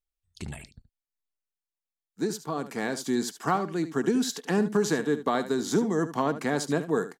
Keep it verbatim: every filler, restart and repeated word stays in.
Good night. This podcast is proudly produced and presented by the Zoomer Podcast Network,